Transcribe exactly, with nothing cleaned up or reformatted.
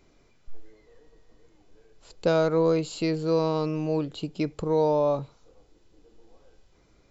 второй сезон мультики про